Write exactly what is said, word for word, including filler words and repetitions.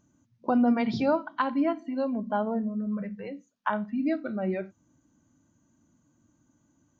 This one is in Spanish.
Cuando emergió, había sido mutado en un hombre pez, anfibio con mayor